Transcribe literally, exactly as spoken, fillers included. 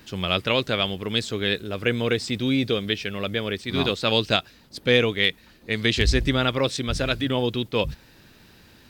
Insomma, l'altra volta avevamo promesso che l'avremmo restituito, invece non l'abbiamo restituito. No. Stavolta spero che invece settimana prossima sarà di nuovo tutto